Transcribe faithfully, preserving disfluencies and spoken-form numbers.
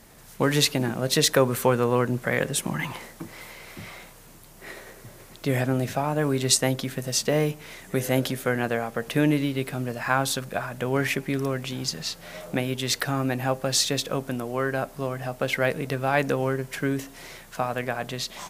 We're just gonna, let's just go before the Lord in prayer this morning. Dear Heavenly Father, we just thank you for this day. We thank you for another opportunity to come to the house of God to worship you, Lord Jesus. May you just come and help us just open the word up, Lord. Help us rightly divide the word of truth. Father God, just